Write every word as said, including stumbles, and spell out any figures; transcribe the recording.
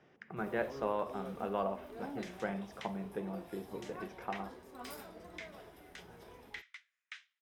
My dad saw um, a lot of like his friends commenting on Facebook that his car